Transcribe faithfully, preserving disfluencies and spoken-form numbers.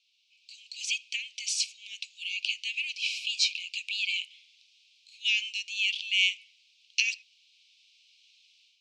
con così tante sfumature che è davvero difficile capire quando dirle.